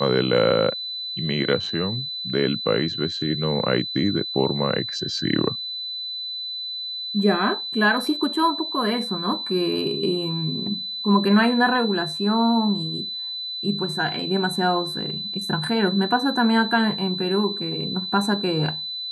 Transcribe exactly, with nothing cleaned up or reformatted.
de la inmigración del país vecino Haití de forma excesiva. Ya, claro, sí he escuchado un poco de eso, ¿no? Que em, como que no hay una regulación y, y pues hay demasiados eh, extranjeros. Me pasa también acá en, en Perú, que nos pasa que